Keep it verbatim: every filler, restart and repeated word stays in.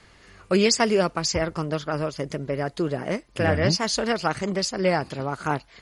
Hoy he salido a pasear con dos grados de temperatura, ¿eh? Claro, bueno. A esas horas la gente sale a trabajar.